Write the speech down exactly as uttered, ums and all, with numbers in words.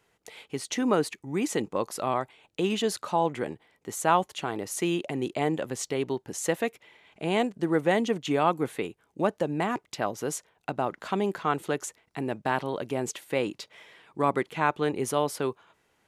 His two most recent books are Asia's Cauldron, The South China Sea and the End of a Stable Pacific, and The Revenge of Geography, What the Map Tells Us About Coming Conflicts and the Battle Against Fate. Robert Kaplan is also